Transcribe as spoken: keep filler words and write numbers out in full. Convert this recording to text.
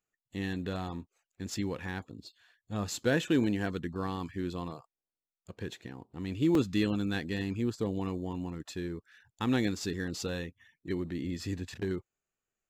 and um, and see what happens. Uh, especially when you have a DeGrom who's on a, a pitch count. I mean, he was dealing in that game. He was throwing one oh one, one oh two. I'm not going to sit here and say it would be easy to do.